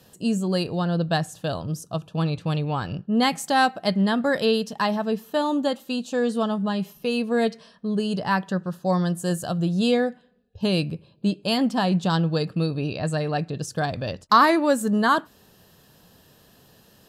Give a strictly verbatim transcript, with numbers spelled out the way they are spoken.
easily one of the best films of twenty twenty-one. Next up, at number eight, I have a film that features one of my favorite lead actor performances of the year, Pig, the anti-John Wick movie, as I like to describe it. I was not